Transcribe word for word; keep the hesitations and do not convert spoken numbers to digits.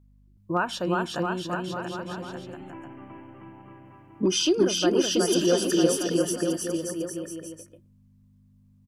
Ваша Ваша Ваша Мужчина, развалившийся в кресле.